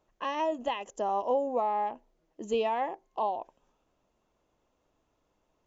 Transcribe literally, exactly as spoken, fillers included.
Add that over there. All